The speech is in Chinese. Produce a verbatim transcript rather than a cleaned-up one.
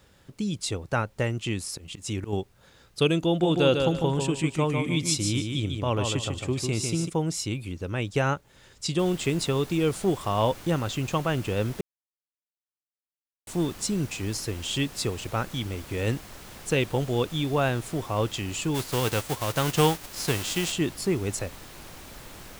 第九大单日损失纪录。昨天公布的通膨数据高于预期，引爆了市场出现腥风血雨的卖压。其中，全球第二富豪亚马逊创办人负净值损失九十八亿美元。在彭博亿万富豪指数所有的富豪当中，损失是最为惨。